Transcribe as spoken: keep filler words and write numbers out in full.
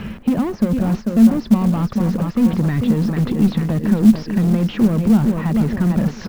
He also tossed several small boxes of safety matches into each of their coats and made sure Bluff had his compass.